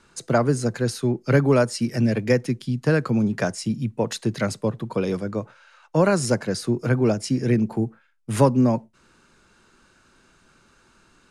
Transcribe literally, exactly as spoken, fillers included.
sprawy z zakresu regulacji energetyki, telekomunikacji i poczty, transportu kolejowego oraz z zakresu regulacji rynku wodno